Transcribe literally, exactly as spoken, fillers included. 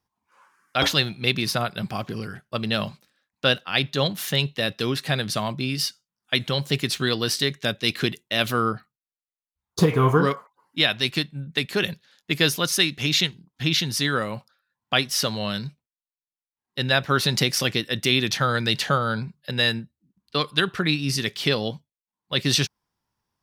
actually, maybe it's not unpopular. Let me know. But I don't think that those kind of zombies, I don't think it's realistic that they could ever take over. Ro- yeah, they could. They couldn't, because let's say patient patient zero bites someone, and that person takes like a, a day to turn. They turn, and then th- they're pretty easy to kill. Like it's just